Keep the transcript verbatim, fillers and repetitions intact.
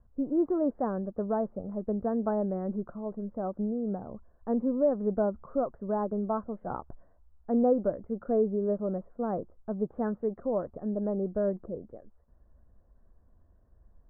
He easily found that the writing had been done by a man who called himself Nemo, and who lived above Crook's rag and bottle shop, a neighbor to crazy little Miss Flight of the Chancery Court and the many bird cages.